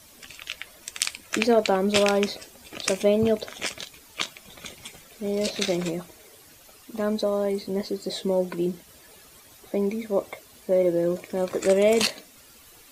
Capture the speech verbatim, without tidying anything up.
These are damselized, so vineyard. Yeah, this is in here. Damselized, and this is the small green. I think these work very well. Now I've got the red,